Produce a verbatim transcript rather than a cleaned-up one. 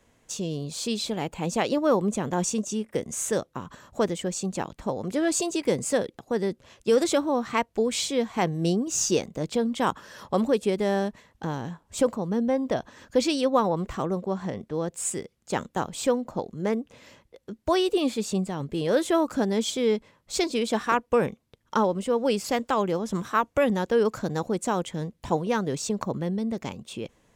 请施医师来谈一下，因为我们讲到心肌梗塞啊，或者说心绞痛，我们就说心肌梗塞，或者有的时候还不是很明显的征兆，我们会觉得呃胸口闷闷的。可是以往我们讨论过很多次，讲到胸口闷，不一定是心脏病，有的时候可能是甚至于是 heartburn。啊，我们说胃酸倒流什么 heartburn 啊，都有可能会造成同样的有心口闷闷的感觉。